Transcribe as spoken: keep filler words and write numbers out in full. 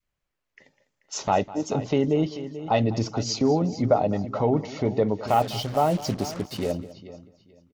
Zweitens empfehle ich, eine Diskussion über einen Code für demokratische Wahlen zu diskutieren.